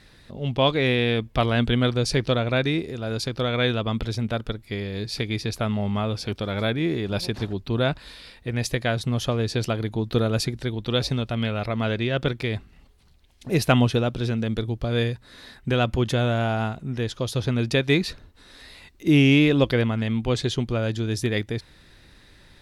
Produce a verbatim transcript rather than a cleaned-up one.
Un poc, eh, parlarem primer del sector agrari. La del sector agrari la vam presentar perquè segueix estant molt mal el sector agrari i la citricultura. En este cas no sols és l'agricultura, la citricultura, sinó també la ramaderia, perquè esta moció la presentem per culpa de, de la pujada dels costos energètics i el que demanem pues, és un pla d'ajudes directes.